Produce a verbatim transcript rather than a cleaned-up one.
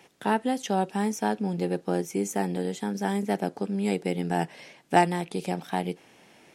قبل از چهار پنج ساعت مونده به بازی زن داداشم زنگ زد و گفت میای بریم و ونک یکم خرید.